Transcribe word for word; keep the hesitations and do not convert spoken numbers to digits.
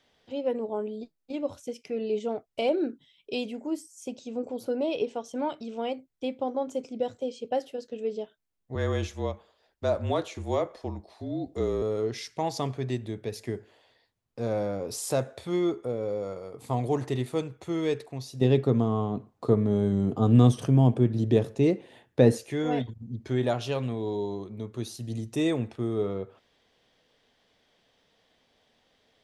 arrive à nous rendre li- libres, c'est ce que les gens aiment. Et du coup, c'est qu'ils vont consommer et forcément, ils vont être dépendants de cette liberté. Je sais pas si tu vois ce que je veux dire. Ouais, ouais, je vois. Bah, moi, tu vois, pour le coup, euh, je pense un peu des deux parce que euh, ça peut. euh, Enfin, en gros, le téléphone peut être considéré comme un, comme, euh, un instrument un peu de liberté parce que Ouais, il il peut élargir nos, nos possibilités. On peut. euh,